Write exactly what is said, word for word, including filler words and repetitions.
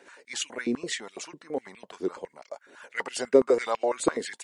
y su reinicio en los últimos minutos de la jornada. Representantes de la bolsa insistieron